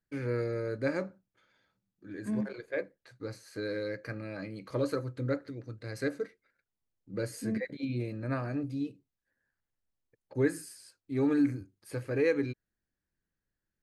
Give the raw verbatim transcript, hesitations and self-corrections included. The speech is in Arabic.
آآ دهب الأسبوع إمم. اللي فات، بس آه، كان يعني خلاص أنا كنت مرتّب وكنت هاسافر، بس إمم. جالي إن أنا عندي quiz يوم السفرية